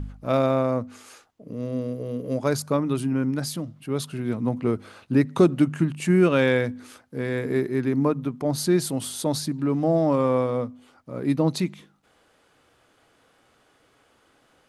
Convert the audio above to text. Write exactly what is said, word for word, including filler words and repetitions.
heu, on on reste quand même dans une même nation. Tu vois ce que je veux dire? Donc le les codes de culture et et et et les modes de pensée sont sensiblement, heu heu, identiques.